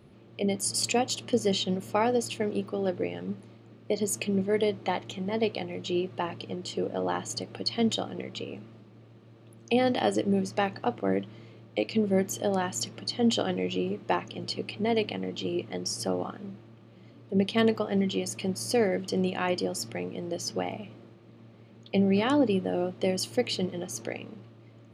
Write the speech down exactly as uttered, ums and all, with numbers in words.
In its stretched position farthest from equilibrium, it has converted that kinetic energy back into elastic potential energy. And as it moves back upward, it converts elastic potential energy back into kinetic energy, and so on. The mechanical energy is conserved in the ideal spring in this way. In reality, though, there's friction in a spring.